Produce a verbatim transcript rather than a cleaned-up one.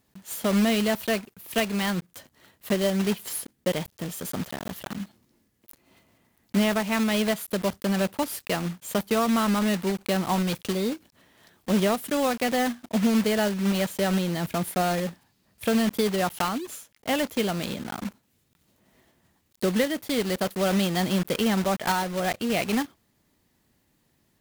som möjliga frag- fragment för den livsberättelse som träder fram. När jag var hemma i Västerbotten över påsken satt jag och mamma med boken om mitt liv. Och jag frågade och hon delade med sig av minnen från, för, från en tid då jag fanns eller till och med innan. Då blev det tydligt att våra minnen inte enbart är våra egna.